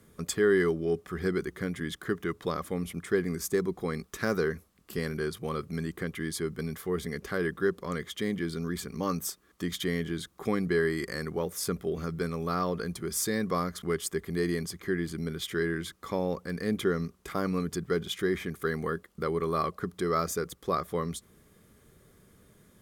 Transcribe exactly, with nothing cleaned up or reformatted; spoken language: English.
Ontario will prohibit the country's crypto platforms from trading the stablecoin Tether. Canada is one of many countries who have been enforcing a tighter grip on exchanges in recent months. The exchanges Coinbase and Wealthsimple have been allowed into a sandbox which the Canadian Securities Administrators call an interim time-limited registration framework that would allow crypto assets platforms